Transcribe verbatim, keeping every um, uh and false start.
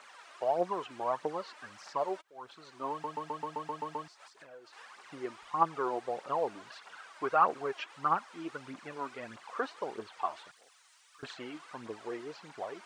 all those marvelous and subtle forces known as the imponderable elements, without which not even the inorganic crystal is possible, proceed from the rays of light